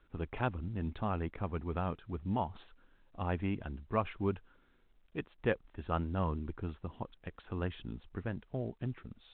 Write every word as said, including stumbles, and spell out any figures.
for the cavern entirely covered without with moss, ivy, and brushwood, its depth is unknown because the hot exhalations prevent all entrance.